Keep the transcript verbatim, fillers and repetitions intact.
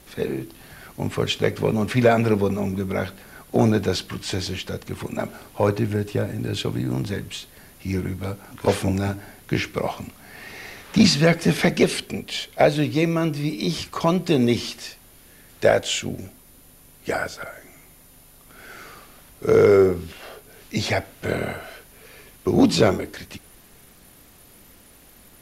verhöhnt und vollstreckt worden. Und viele andere wurden umgebracht, ohne dass Prozesse stattgefunden haben. Heute wird ja in der Sowjetunion selbst hierüber offener gesprochen. Dies wirkte vergiftend. Also jemand wie ich konnte nicht dazu Ja sagen. Äh, ich habe äh, behutsame Kritik